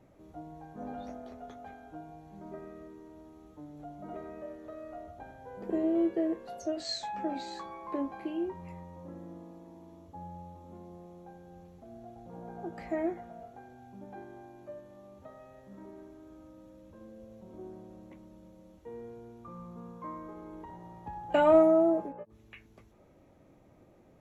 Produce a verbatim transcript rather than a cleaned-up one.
That's pretty spooky. Okay. Oh.